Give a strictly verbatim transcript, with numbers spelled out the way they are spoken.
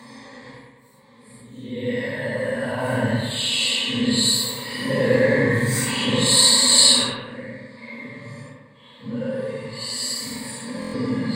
Yeah, just there, just